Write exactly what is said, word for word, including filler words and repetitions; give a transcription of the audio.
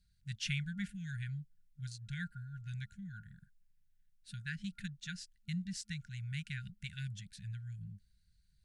The chamber before him was darker than the corridor, so that he could just indistinctly make out the objects in the room.